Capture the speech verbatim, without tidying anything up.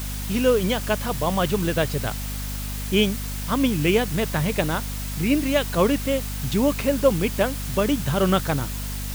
ᱦᱤᱞᱳ ᱤᱧᱟᱹᱜ ᱠᱟᱛᱷᱟ ᱵᱟᱢ ᱟᱸᱡᱚᱢ ᱞᱮᱫᱟ ᱪᱮᱫᱟᱜ? ᱤᱧ ᱟᱢᱤᱧ ᱞᱟᱹᱭᱟᱫ ᱢᱮ ᱛᱟᱦᱮᱸ ᱠᱟᱱᱟ ᱨᱤᱱ ᱨᱮᱭᱟᱜ ᱠᱟᱹᱣᱰᱤ ᱛᱮ ᱡᱩᱣᱟᱹ ᱠᱷᱮᱞ ᱫᱚ ᱢᱤᱫᱴᱟᱝ ᱵᱟᱹᱲᱤᱡ ᱫᱷᱟᱨᱚᱱᱟ ᱠᱟᱱᱟ ᱾